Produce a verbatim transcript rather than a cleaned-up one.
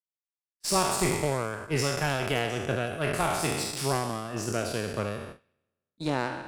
slapstick horror is like kind of like yeah, like the like slapstick drama is the best way to put it. Yeah,